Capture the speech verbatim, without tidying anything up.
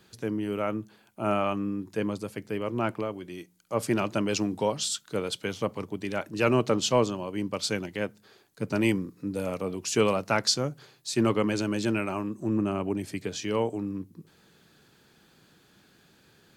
Estem millorant en temes d'efecte hivernacle, vull dir, al final també és un cost que després repercutirà ja no tan sols amb el vint per cent aquest que tenim de reducció de la taxa, sinó que a més a més generarà un, una bonificació, un...